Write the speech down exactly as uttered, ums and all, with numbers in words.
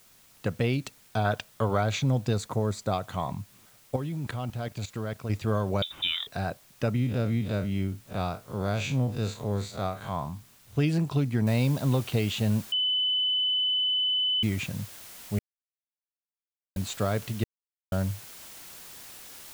debate at irrational discourse dot com. Or you can contact us directly through our website at w w w dot irrational discourse dot com. Please include your name and location. We strive to get learn.